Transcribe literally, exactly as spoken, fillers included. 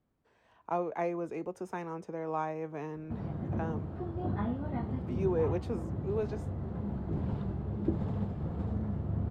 I, I was able to sign on to their live and um, view it, which was, it was just